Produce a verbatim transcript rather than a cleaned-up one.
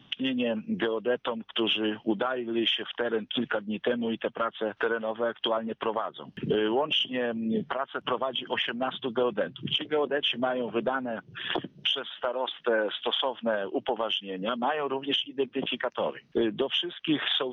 wyjaśnienie geodetom, którzy udali się w teren kilka dni temu i te prace terenowe aktualnie prowadzą. Łącznie pracę prowadzi osiemnastu geodetów. Ci geodeci mają wydane przez starostę stosowne upoważnienia, mają również identyfikatory. Do wszystkich są